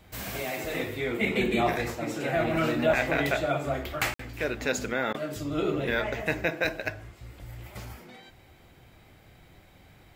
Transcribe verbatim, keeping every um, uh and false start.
Yeah, I said a few in the office. I said I had one on the desk for each. I was like, perfect. Got to test them out. Absolutely. Yeah.